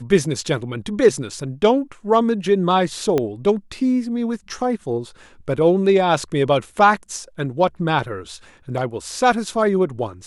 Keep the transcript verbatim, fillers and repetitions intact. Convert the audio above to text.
Business, gentlemen, to business, and don't rummage in my soul. Don't tease me with trifles, but only ask me about facts and what matters, and I will satisfy you at once.